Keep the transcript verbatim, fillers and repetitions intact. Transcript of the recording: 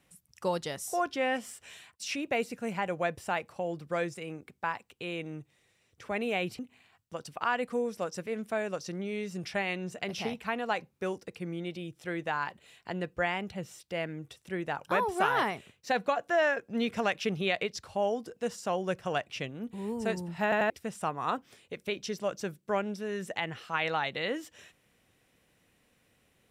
Gorgeous. Gorgeous. She basically had a website called Rose Incorporated back in twenty eighteen. Lots of articles, lots of info, lots of news and trends. And okay. she kind of like built a community through that. And the brand has stemmed through that website. Oh, right. So I've got the new collection here. It's called the Solar Collection. Ooh. So it's perfect for summer. It features lots of bronzers and highlighters.